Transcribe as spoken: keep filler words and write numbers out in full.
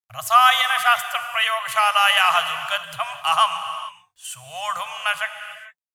रसायनशास्त्रप्रयोगशालायाः दुर्गन्धम् अहं सोढुं न शक्नोमि।